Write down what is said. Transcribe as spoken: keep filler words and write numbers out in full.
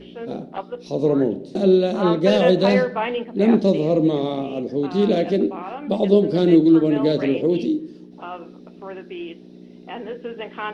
حضرموت. القاعدة لم تظهر مع الحوثي، لكن بعضهم كانوا يقولوا بنقاتل الحوثي.